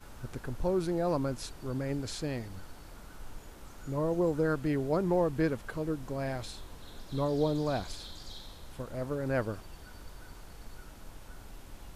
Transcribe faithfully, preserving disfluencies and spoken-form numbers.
but the composing elements remain the same. Nor will there be one more bit of colored glass, nor one less, forever and ever.